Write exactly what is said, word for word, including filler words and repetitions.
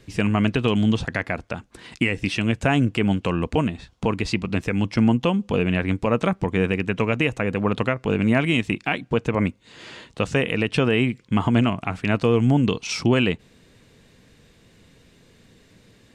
Y normalmente todo el mundo saca carta. Y la decisión está en qué montón lo pones. Porque si potencias mucho un montón, puede venir alguien por atrás, porque desde que te toca a ti hasta que te vuelve a tocar, puede venir alguien y decir, ¡ay, pues este para mí! Entonces, el hecho de ir más o menos, al final todo el mundo suele